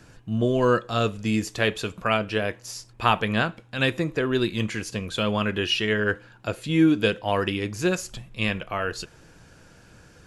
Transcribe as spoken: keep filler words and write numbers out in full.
more of these types of projects popping up, and I think they're really interesting. So I wanted to share a few that already exist and are